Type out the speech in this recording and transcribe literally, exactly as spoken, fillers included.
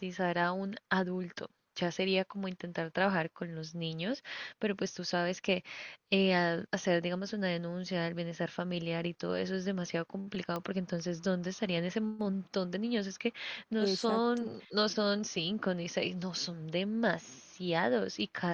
traumatizar a un adulto. Ya sería como intentar trabajar con los niños, pero pues tú sabes que eh, al hacer, digamos, una denuncia del bienestar familiar y todo eso es demasiado complicado porque entonces, ¿dónde estarían ese montón de niños? Es que no Exacto. son, no son cinco ni seis, no son demasiados y